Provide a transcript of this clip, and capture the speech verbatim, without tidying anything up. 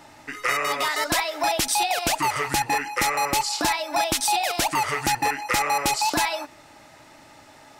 I got a lightweight chick, the heavyweight ass. Lightweight chick, the heavyweight ass. Light